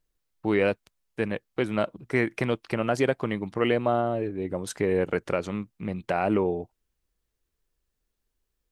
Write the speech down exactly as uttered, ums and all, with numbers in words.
pudiera tener, pues, una, que, que no, que no naciera con ningún problema, de- digamos que de retraso mental o...